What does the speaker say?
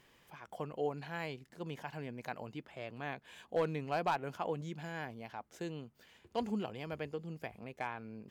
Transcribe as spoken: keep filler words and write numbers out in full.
ฝากคนโอนให้ก็มีค่าธรรมเนียมในการโอนที่แพงมากโอนหนึ่งร้อยบาทโดนค่าโอนยี่สิบห้าอย่างเงี้ยครับซึ่งต้นทุนเหล่านี้มันเป็นต้นทุนแฝงในการ